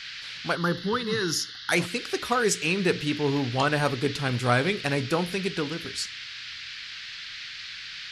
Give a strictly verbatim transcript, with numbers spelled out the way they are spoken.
My my point is, I think the car is aimed at people who want to have a good time driving, and I don't think it delivers.